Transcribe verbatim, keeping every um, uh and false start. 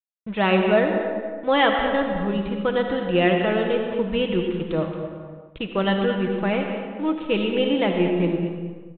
Driver, মই আপোনাক ভুল ঠিকনাটো দিয়াৰ কাৰণে খুবেই দুঃখিত। ঠিকনাটোৰ বিষয়ে মোৰ খেলিমেলি লাগিছিল।